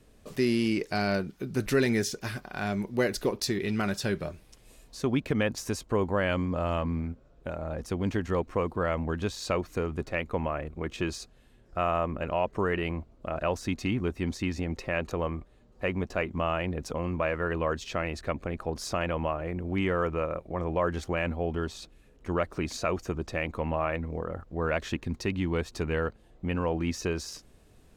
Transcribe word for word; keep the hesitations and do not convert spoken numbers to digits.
The uh, the drilling is um, where it's got to in Manitoba. So we commenced this program. Um, uh, it's a winter drill program. We're just south of the Tanko mine, which is um, an operating uh, L C T, lithium, cesium, tantalum, pegmatite mine. It's owned by a very large Chinese company called Sinomine. We are the one of the largest landholders directly south of the Tanko mine. We're, we're actually contiguous to their mineral leases.